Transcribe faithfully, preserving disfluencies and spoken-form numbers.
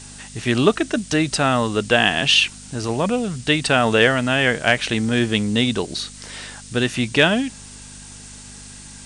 If you look at the detail of the dash, there's a lot of detail there, and they are actually moving needles. But if you go